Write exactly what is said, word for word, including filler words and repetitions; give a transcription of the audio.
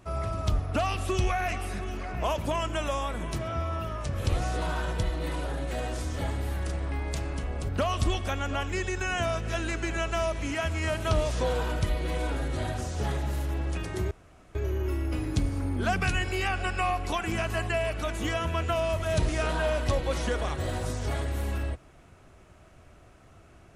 Those who wait upon the Lord, those who can no